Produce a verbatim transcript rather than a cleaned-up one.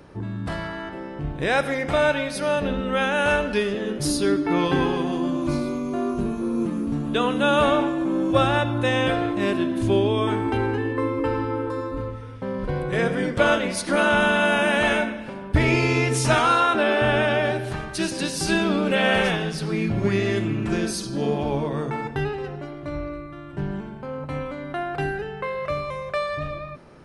Everybody's running round in circles, don't know what they're headed for. Everybody's crying peace on earth just as soon as we win this war.